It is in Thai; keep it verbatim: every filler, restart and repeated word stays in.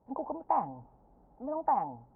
กูก็ไม่แต่งไม่ต้องแต่ง